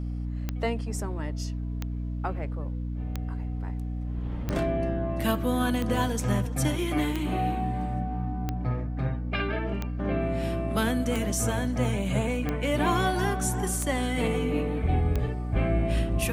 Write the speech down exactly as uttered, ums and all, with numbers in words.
Thank you so much. Okay, cool. Okay, bye. Couple hundred dollars left to your name. Monday to Sunday, hey, it all looks the same.